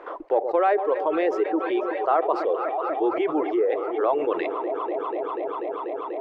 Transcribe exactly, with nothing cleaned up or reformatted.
পখৰাই প্ৰথমে জেতুকীক তাৰ পাছত বগী বুঢ়ীয়ে ৰং বনে।